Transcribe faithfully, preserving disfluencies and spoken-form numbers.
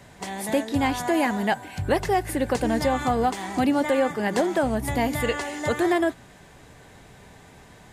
素敵な人や物、ワクワクすることの情報を森本陽子がどんどんお伝えする大人の